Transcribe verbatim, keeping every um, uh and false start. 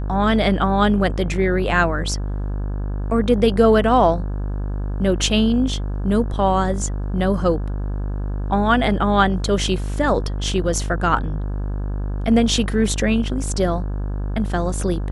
On and on went the dreary hours. Or did they go at all? No change, no pause, no hope. On and on till she felt she was forgotten. And then she grew strangely still and fell asleep.